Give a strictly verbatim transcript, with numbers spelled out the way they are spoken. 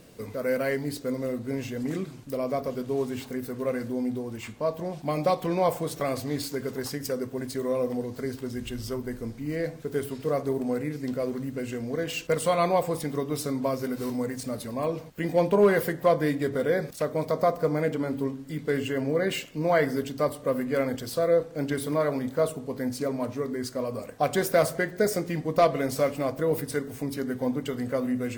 în care era emis pe numele Gânj Emil, de la data de douăzeci și trei februarie două mii douăzeci și patru. Mandatul nu a fost transmis de către secția de poliție rurală numărul treisprezece Zău de Câmpie către structura de urmăriri din cadrul I P J Mureș. Persoana nu a fost introdusă în bazele de urmăriți național. Prin controlul efectuat de I G P R s-a constatat că managementul I P J Mureș nu a exercitat supravegherea necesară în gestionarea unui caz cu potențial major de escaladare. Aceste aspecte sunt imputabile în sarcina a trei ofițeri cu funcție de conducere din cadrul I P J